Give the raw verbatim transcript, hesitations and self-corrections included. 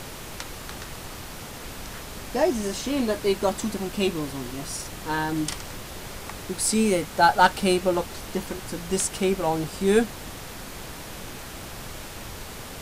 Guys, it's a shame that they've got two different cables on this. Um, you can see that that, that cable looks different to this cable on here.